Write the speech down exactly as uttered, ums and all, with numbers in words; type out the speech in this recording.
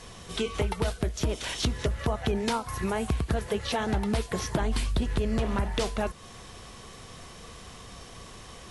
Get they welfare check, shoot the fucking knocks, man, cause they tryna make a stain. Kicking in my dope house.